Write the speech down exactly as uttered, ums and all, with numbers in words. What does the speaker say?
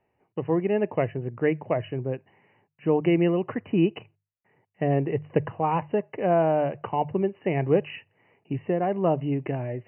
Before we get into questions, a great question, but Joel gave me a little critique, and it's the classic uh, compliment sandwich. He said, I love you guys.